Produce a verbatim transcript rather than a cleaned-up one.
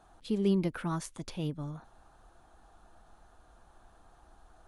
She leaned across the table.